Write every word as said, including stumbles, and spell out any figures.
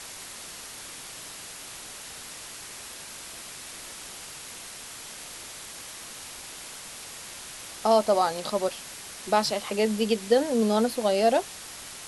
اه طبعا، يا خبر، بعشق الحاجات دي جدا من وانا صغيرة.